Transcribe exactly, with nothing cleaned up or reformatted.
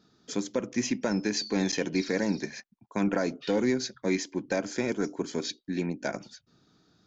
Los participantes pueden ser diferentes, contradictorios o disputarse recursos limitados.